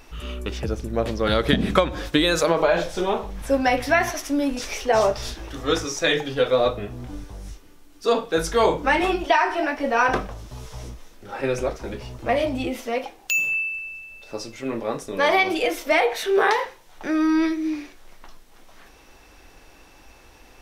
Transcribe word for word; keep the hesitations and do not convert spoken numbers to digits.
Ich hätte das nicht machen sollen. Ja, okay, komm, wir gehen jetzt einmal bei Ashs Zimmer. So, Max, was hast du mir geklaut? Du wirst es safe nicht erraten. So, let's go. Mein Handy lag ja noch getan. Nein, das lag ja nicht. Mein Handy ist weg. Das hast du bestimmt im Branzen, oder? Mein Handy ist weg schon mal. Mm.